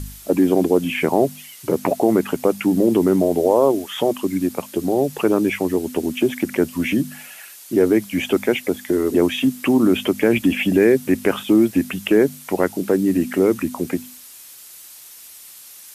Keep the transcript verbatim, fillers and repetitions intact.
à des endroits différents, ben pourquoi on ne mettrait pas tout le monde au même endroit, au centre du département, près d'un échangeur autoroutier, ce qui est le cas de Vougy, et avec du stockage, parce qu'il y a aussi tout le stockage des filets, des perceuses, des piquets, pour accompagner les clubs, les compétitions.